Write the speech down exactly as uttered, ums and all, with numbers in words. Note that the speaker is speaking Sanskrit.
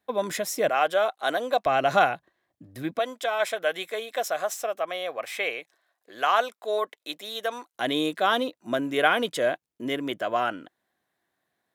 वंशस्य राजा अनङ्गपालः द्विपञ्चाशदधिकैकसहस्रतमे वर्षे लाल् कोट् इतीदम् अनेकानि मन्दिराणि च निर्मितवान्।